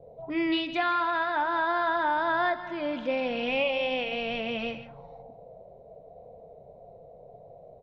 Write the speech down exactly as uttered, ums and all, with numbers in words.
निजात ले।